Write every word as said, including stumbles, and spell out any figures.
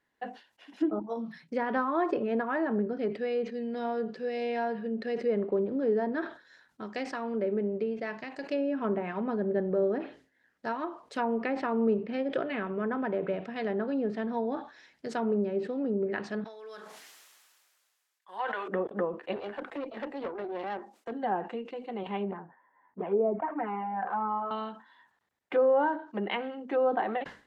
Ờ, giá đó chị nghe nói là mình có thể thuê thuyền, ơ, thuê, ơ, thuê thuê thuyền của những người dân á, ờ, cái xong để mình đi ra các các cái hòn đảo mà gần gần bờ ấy. Đó, xong cái xong mình thấy cái chỗ nào mà nó mà đẹp đẹp á, hay là nó có nhiều san hô á, cái xong mình nhảy xuống mình mình lặn san hô luôn. Ồ, được, được, được, em em thích cái em thích cái vụ này nha, tính là cái cái cái này hay nè. Vậy, ờ, chắc là, ờ, trưa á, mình ăn trưa tại mấy